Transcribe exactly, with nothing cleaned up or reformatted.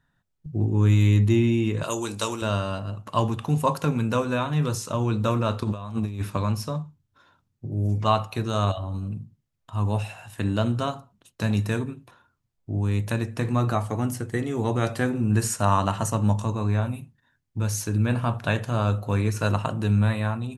ودي أول دولة، أو بتكون في أكتر من دولة يعني، بس أول دولة هتبقى عندي فرنسا. وبعد كده هروح فنلندا تاني ترم، وتالت ترم أرجع فرنسا تاني، ورابع ترم لسه على حسب ما أقرر يعني. بس المنحة بتاعتها كويسة لحد ما يعني.